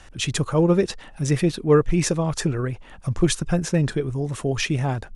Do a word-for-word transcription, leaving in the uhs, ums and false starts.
but she took hold of it as if it were a piece of artillery and pushed the pencil into it with all the force she had.